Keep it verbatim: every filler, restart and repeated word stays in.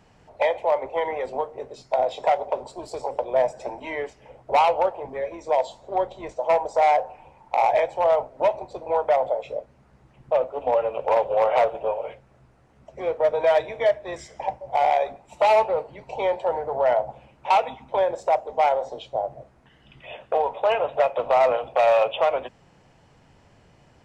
Antoine McHenry has worked at the uh, Chicago Public School System for the last ten years. While working there, he's lost four kids to homicide. Uh, Antoine, welcome to the Warren Ballentine Show. Uh, good morning, uh, Warren. How's it going? Good, brother. Now, you got this uh, founder of You Can Turn It Around. How do you plan to stop the violence in Chicago? Well, we're planning to stop the violence by trying to